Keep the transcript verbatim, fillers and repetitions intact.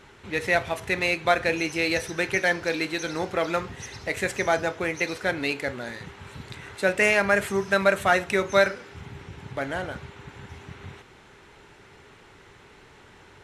जैसे आप हफ्ते में एक बार कर लीजिए या सुबह के टाइम कर लीजिए तो नो प्रॉब्लम, एक्सेस के बाद में आपको इंटेक उसका नहीं करना है। चलते हैं हमारे फ्रूट नंबर फाइव के ऊपर, बनाना।